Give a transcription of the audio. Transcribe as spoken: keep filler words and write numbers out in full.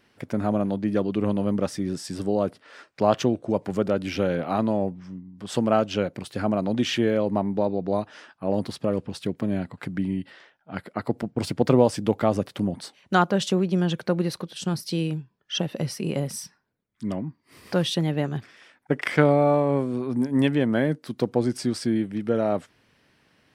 keď ten Hamran odíde, alebo druhého novembra si, si zvolať tlačovku a povedať, že áno, som rád, že proste Hamran odišiel, mám bla bla bla, ale on to spravil proste úplne ako keby, ako proste potreboval si dokázať tú moc. No a to ešte uvidíme, že kto bude v skutočnosti šéf es í es. No. To ešte nevieme. Tak uh, nevieme, túto pozíciu si vyberá